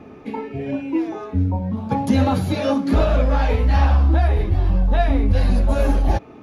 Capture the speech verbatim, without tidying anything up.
But damn, I feel good right now. Hey, hey.